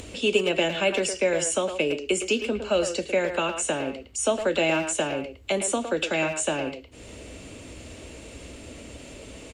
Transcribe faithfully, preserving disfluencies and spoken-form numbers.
Heating of anhydrous ferrous sulfate is decomposed to ferric oxide, sulfur dioxide, and sulfur trioxide.